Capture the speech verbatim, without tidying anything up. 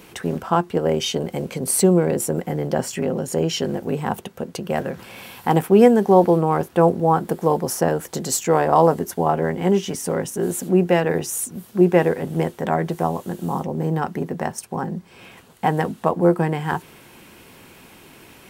between population and consumerism and industrialization that we have to put together. And if we in the global north don't want the global south to destroy all of its water and energy sources, we better, we better admit that our development model may not be the best one, and that, but we're going to have